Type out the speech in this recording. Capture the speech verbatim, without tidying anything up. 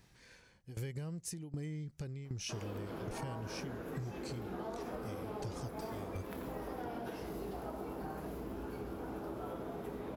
וגם צילומי פנים של אלפי אנשים מוכים תחת